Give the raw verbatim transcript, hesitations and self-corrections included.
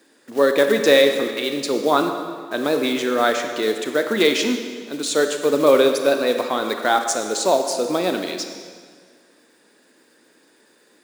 Work every day from eight until one, and my leisure I should give to recreation and to search for the motives that lay behind the crafts and assaults of my enemies.